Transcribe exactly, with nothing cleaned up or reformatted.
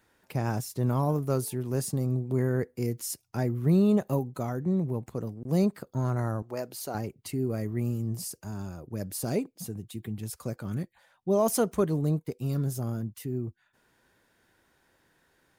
cast, and all of those who are listening, where it's Irene O'Garden. We'll put a link on our website to Irene's uh, website so that you can just click on it. We'll also put a link to Amazon to